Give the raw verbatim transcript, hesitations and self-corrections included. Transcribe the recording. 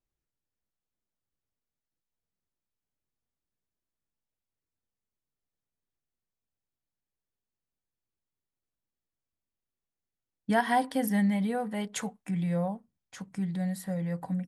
Ya herkes öneriyor ve çok gülüyor. Çok güldüğünü söylüyor. Komik